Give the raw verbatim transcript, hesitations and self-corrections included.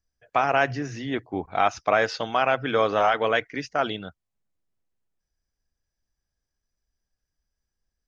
Paradisíaco. As praias são maravilhosas, a água lá é cristalina.